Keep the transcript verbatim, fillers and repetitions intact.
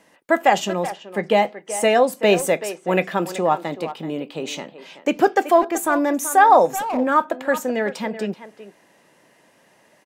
Professionals forget sales basics when it comes to authentic communication. They put the focus on themselves, not the person they're attempting